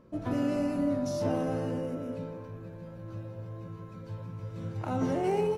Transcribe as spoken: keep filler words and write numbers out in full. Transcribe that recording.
inside. I lay